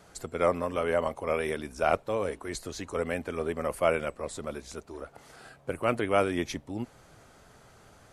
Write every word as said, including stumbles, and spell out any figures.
Questo però non l'abbiamo ancora realizzato e questo sicuramente lo devono fare nella prossima legislatura. Per quanto riguarda i dieci punti,